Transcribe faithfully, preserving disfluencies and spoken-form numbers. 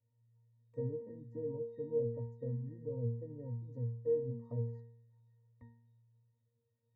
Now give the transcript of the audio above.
La localité est mentionnée à partir du dans la seigneurie de Fay-de-Prat.